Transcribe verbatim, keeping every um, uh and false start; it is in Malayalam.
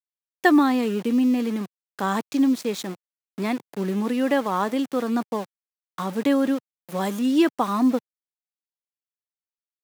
ശക്തമായ ഇടിമിന്നലിനും കാറ്റിനും ശേഷം ഞാൻ കുളിമുറിയുടെ വാതിൽ തുറന്നപ്പോ അവിടെ ഒരു വലിയ പാമ്പ്.